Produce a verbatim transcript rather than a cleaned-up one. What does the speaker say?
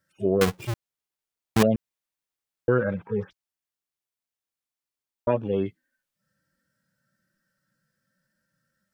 for one, and of course, broadly